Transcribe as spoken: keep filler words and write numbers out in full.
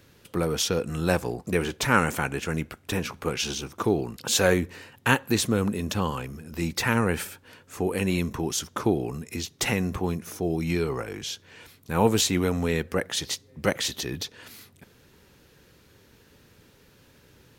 below a certain level, there was a tariff added to any potential purchases of corn. So at this moment in time, the tariff for any imports of corn is ten point four euros. Now, obviously, when we're Brexit, Brexited,